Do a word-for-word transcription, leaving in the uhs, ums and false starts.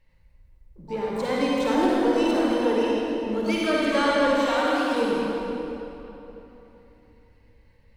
ब्याजै दी चानक बधी जाने करी मते कर्जदार परेशान होई गे न।